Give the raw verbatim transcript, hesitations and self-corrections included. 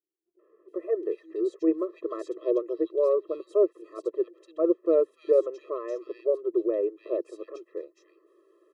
To hem this truth, we must imagine Holland as it was when first inhabited by the first German tribes that wandered away in search of a country.